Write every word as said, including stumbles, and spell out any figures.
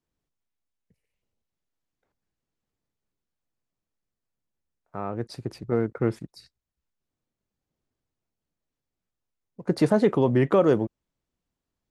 아, 그치, 그치. 그럴, 그럴 수 있지. 그치, 사실 그거 밀가루에 먹,